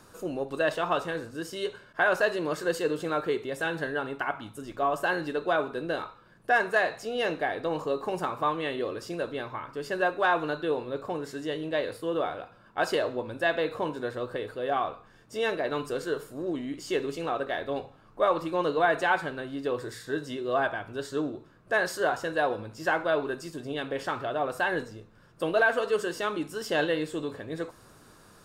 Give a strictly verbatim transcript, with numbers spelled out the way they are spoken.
附魔不再消耗天使之息，还有赛季模式的亵渎辛劳可以叠三成，让你打比自己高三十级的怪物等等啊。但在经验改动和控场方面有了新的变化，就现在怪物呢对我们的控制时间应该也缩短了，而且我们在被控制的时候可以喝药了。经验改动则是服务于亵渎辛劳的改动，怪物提供的额外加成呢依旧是十级额外 百分之十五， 但是啊现在我们击杀怪物的基础经验被上调到了三十级。总的来说就是相比之前练习速度肯定是